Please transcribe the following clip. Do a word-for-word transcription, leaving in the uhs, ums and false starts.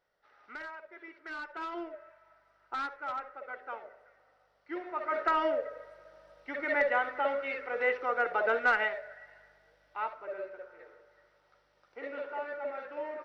मैं आपके बीच में आता हूं, आपका हाथ पकड़ता हूं। क्यों पकड़ता हूं? क्योंकि मैं जानता हूं कि इस प्रदेश को अगर बदलना है, आप बदल सकते हैं। हिंदुस्तान का मजदूर